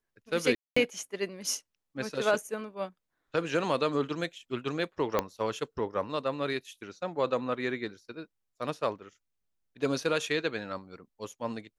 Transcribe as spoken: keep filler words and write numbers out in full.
E, Bu tabii. şekilde yetiştirilmiş. Mesela şey, Motivasyonu bu. tabii canım, adam öldürmek öldürmeye programlı, savaşa programlı adamları yetiştirirsen bu adamlar yeri gelirse de sana saldırır. Bir de mesela şeye de ben inanmıyorum. Osmanlı